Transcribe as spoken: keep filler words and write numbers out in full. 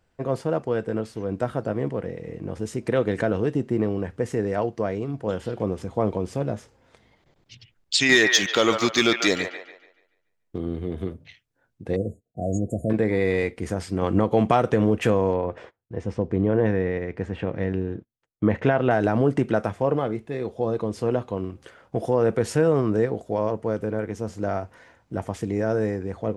En consola puede tener su ventaja también, porque no sé si creo que el Call of Duty tiene una especie de auto-aim, puede ser cuando se juegan consolas. Sí, de hecho, el Call of Duty lo tiene. Ujú. De- Hay mucha gente que quizás no, no comparte mucho esas opiniones de, qué sé yo, el mezclar la, la multiplataforma, ¿viste? Un juego de consolas con un juego de P C donde un jugador puede tener quizás la, la facilidad de, de jugar